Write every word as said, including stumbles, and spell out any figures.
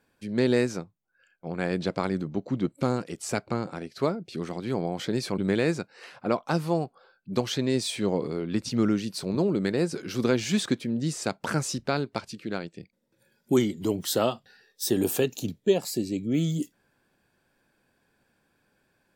du mélèze. On a déjà parlé de beaucoup de pins et de sapins avec toi, puis aujourd'hui on va enchaîner sur le mélèze. Alors avant d'enchaîner sur euh, l'étymologie de son nom, le mélèze, je voudrais juste que tu me dises sa principale particularité. Oui, donc ça, c'est le fait qu'il perd ses aiguilles